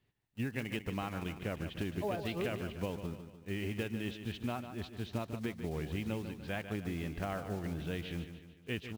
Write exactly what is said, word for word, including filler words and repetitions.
you're going to get the minor league coverage too, because oh, he covers both of them. He doesn't. It's just not. It's just not the big boys. He knows exactly the entire organization. It's